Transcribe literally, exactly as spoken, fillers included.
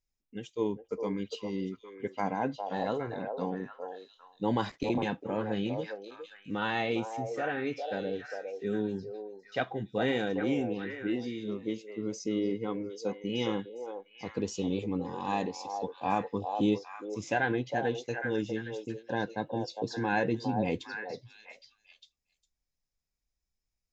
não estou totalmente preparado para ela, né? Então não marquei minha prova ainda, mas sinceramente, cara, eu te acompanho ali, né? Às vezes eu vejo que você realmente só tem a, a crescer mesmo na área, se focar, porque sinceramente a área de tecnologia a gente tem que tratar como se fosse uma área de médico, cara.